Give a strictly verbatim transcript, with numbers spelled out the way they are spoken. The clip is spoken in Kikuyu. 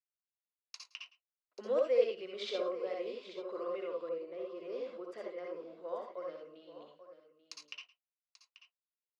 Umuthi ithimi cia ũrugarĩ igũkorwo mĩrongo ĩrĩ na igĩrĩ gũtarĩ na rũhuho ona rũnini.